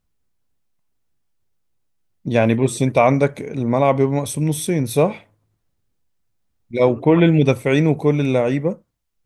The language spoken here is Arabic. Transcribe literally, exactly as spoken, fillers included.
يعني بص، انت عندك الملعب بيبقى مقسوم نصين صح؟ لو كل المدافعين وكل اللعيبة